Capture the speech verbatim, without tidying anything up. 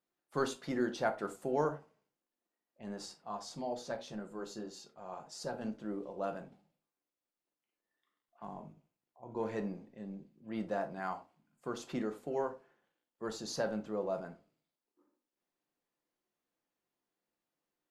First Peter chapter four, and this uh, small section of verses uh, seven through eleven. Um, I'll go ahead and, and read that now. First Peter four, verses seven through eleven.